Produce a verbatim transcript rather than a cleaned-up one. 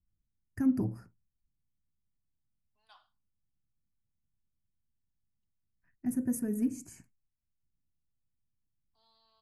Cantor. Não. Essa pessoa existe?